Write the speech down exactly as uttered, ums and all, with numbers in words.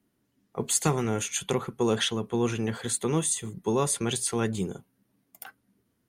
Обставиною, що трохи полегшила положення хрестоносців, була смерть Саладіна.